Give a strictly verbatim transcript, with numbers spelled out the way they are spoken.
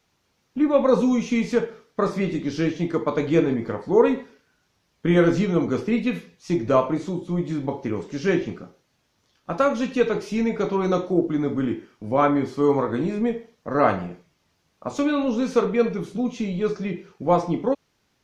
либо образующиеся в просвете кишечника патогенной микрофлорой. При эрозивном гастрите всегда присутствует дисбактериоз кишечника. А также те токсины, которые накоплены были вами в своем организме ранее. Особенно нужны сорбенты в случае, если у вас не просто